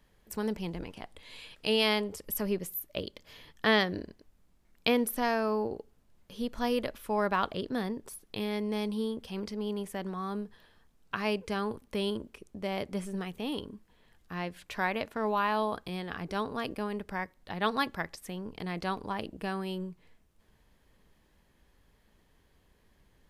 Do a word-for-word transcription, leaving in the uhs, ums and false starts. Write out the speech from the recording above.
It's when the pandemic hit. And so he was eight. Um, and so he played for about eight months. And then he came to me and he said, Mom, I don't think that this is my thing. I've tried it for a while and I don't like going to practice. I don't like practicing and I don't like going